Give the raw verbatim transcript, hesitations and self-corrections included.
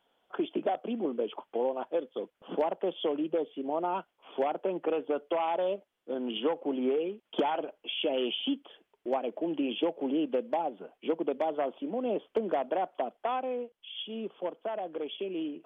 câștiga primul meci cu Polona Hercog. Foarte solidă Simona, foarte încrezătoare în jocul ei, chiar și-a ieșit oarecum din jocul ei de bază. Jocul de bază al Simonei e stânga-dreapta tare și forțarea greșelii